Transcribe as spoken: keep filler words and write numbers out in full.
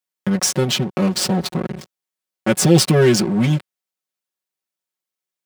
an extension of Soul Stories. At Soul Stories, we